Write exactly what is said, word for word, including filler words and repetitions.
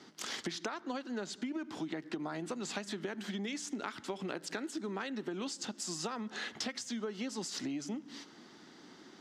Wir starten heute in das Bibelprojekt gemeinsam. Das heißt, wir werden für die nächsten acht Wochen als ganze Gemeinde, wer Lust hat, zusammen Texte über Jesus lesen.